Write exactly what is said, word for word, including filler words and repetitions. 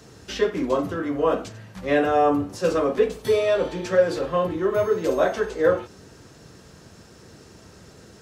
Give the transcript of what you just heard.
Shippy one thirty-one, and um, says, I'm a big fan of Do Try This at Home. Do you remember the electric air